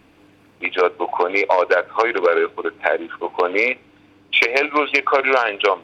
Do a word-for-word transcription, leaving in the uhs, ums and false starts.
ایجاد بکنی، عادتهایی رو برای خودت تعریف بکنی، چهل روز یه کاری رو انجام